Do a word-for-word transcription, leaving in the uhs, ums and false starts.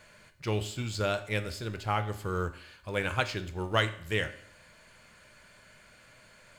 Joel Souza and the cinematographer, Elena Hutchins, were right there.